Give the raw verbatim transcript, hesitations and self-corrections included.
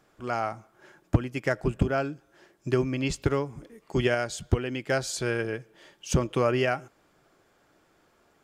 La política cultural de un ministro cuyas polémicas eh, son todavía